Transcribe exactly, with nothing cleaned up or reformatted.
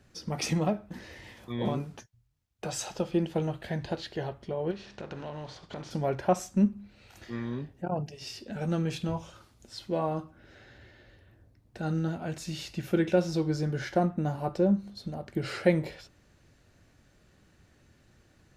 maximal. Mhm. Und das hat auf jeden Fall noch keinen Touch gehabt, glaube ich. Da hatte man auch noch so ganz normal Tasten. Mhm. Ja, und ich erinnere mich noch, das war dann, als ich die vierte Klasse so gesehen bestanden hatte, so eine Art Geschenk.